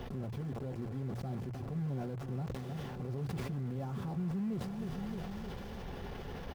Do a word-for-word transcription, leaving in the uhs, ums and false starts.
Natürlich Bradley Beal mit zweiundvierzig Punkten in der letzten Nacht, aber so richtig viel mehr haben sie nicht.